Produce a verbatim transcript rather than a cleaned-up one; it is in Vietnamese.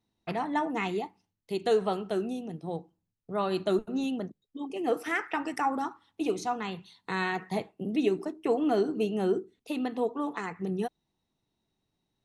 đó lâu ngày á thì từ vựng tự nhiên mình thuộc, rồi tự nhiên mình luôn cái ngữ pháp trong cái câu đó. Ví dụ sau này à, thế, ví dụ có chủ ngữ vị ngữ thì mình thuộc luôn, à mình nhớ